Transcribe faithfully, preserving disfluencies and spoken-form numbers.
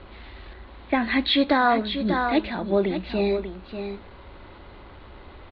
让他知道你在挑拨离间。